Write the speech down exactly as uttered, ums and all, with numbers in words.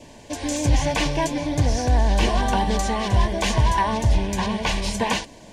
All the time I can't stop.